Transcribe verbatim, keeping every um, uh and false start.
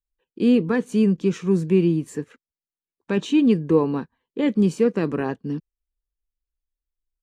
и ботинки шрусберийцев, починит дома и отнесет обратно.